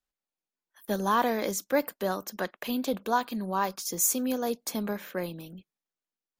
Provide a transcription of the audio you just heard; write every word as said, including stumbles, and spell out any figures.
The latter is brick-built but painted black and white to simulate timber framing.